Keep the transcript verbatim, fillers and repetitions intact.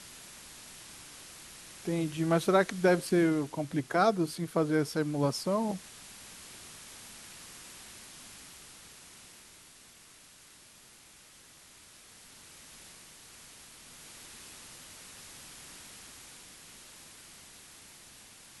Entendi. Mas será que deve ser complicado, assim, fazer essa emulação?